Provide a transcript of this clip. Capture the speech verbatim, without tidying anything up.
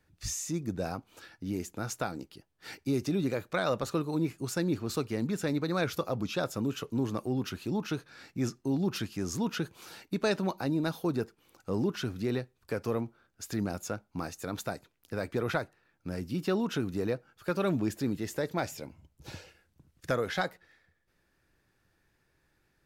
Всегда есть наставники. И эти люди, как правило, поскольку у них у самих высокие амбиции, они понимают, что обучаться нужно у лучших и лучших, из у лучших из лучших, и поэтому они находят лучших в деле, в котором стремятся мастером стать. Итак, первый шаг. Найдите лучших в деле, в котором вы стремитесь стать мастером. Второй шаг.